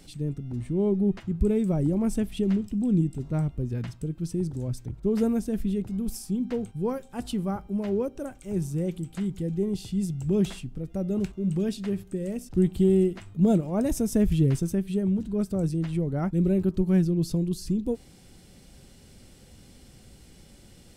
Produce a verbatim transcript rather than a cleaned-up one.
dentro do jogo e por aí vai. E é uma C F G muito bonita, tá, rapaziada? Espero que vocês gostem. Tô usando a C F G aqui do Simple. Vou ativar uma outra exec aqui, que é D N X Boost, pra tá dando um boost de F P S, porque, mano, olha essa C F G. Essa C F G é muito gostosinha de jogar. Lembrando que eu tô com a resolução do Simple.